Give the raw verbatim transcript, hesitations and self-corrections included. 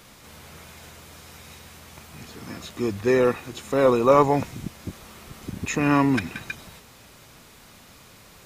So that's good there. It's fairly level. Trim.